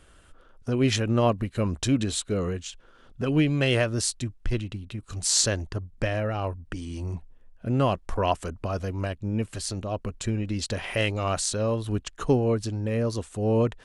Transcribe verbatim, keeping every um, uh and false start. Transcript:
that we should not become too discouraged, that we may have the stupidity to consent to bear our being, and not profit by the magnificent opportunities to hang ourselves which cords and nails afford,